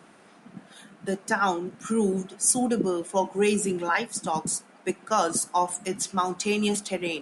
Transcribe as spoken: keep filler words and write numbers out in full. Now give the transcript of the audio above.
The town proved suitable for grazing livestock because of its mountainous terrain.